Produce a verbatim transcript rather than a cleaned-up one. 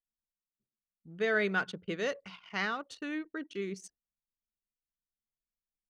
Very much a pivot. How to reduce